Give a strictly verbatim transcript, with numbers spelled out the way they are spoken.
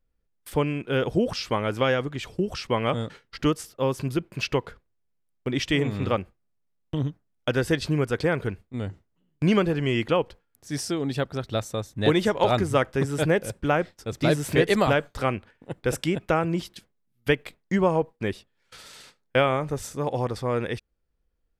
von äh, hochschwanger, sie war ja wirklich hochschwanger, ja. stürzt aus dem siebten Stock. Und ich stehe mhm. hinten dran. Mhm. Also das hätte ich niemals erklären können. Nee. Niemand hätte mir geglaubt. Siehst du, und ich habe gesagt, lass das Netz Und ich habe auch gesagt, dieses Netz bleibt, das bleibt dieses Netz immer. bleibt dran. Das geht da nicht weg, überhaupt nicht. Ja, das, oh, das war ein echt